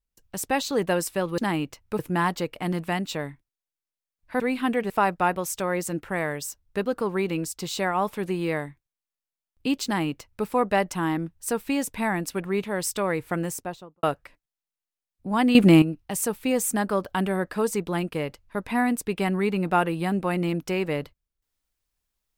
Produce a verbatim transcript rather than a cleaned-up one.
especially those filled with night, with magic and adventure. Her three hundred five Bible stories and prayers, biblical readings to share all through the year. Each night, before bedtime, Sophia's parents would read her a story from this special book. One evening, as Sophia snuggled under her cozy blanket, her parents began reading about a young boy named David.